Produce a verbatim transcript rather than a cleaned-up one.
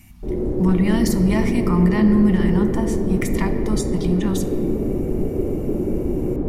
Volvió de su viaje con gran número de notas y extractos de libros